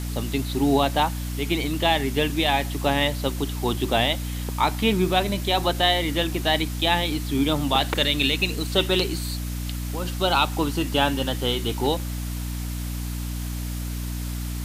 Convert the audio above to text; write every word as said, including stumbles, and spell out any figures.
Something शुरू हुआ था, लेकिन इनका रिजल्ट भी आ चुका है, सब कुछ हो चुका है। आखिर विभाग ने क्या बताया, रिजल्ट की तारीख क्या है, इस वीडियो में हम बात करेंगे। लेकिन उससे पहले इस पोस्ट पर आपको विशेष ध्यान देना चाहिए। देखो